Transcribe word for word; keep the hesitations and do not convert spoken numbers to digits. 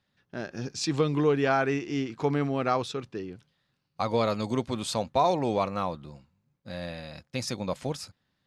é, se vangloriar e, e comemorar o sorteio. Agora, no grupo do São Paulo, Arnaldo, é, tem segunda força?